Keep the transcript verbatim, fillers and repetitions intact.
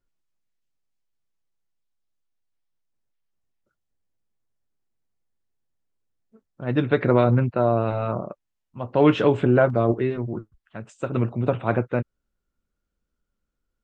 ما هي دي الفكرة بقى، ان انت ما تطولش قوي في اللعبة او ايه و... يعني تستخدم الكمبيوتر في حاجات تانية.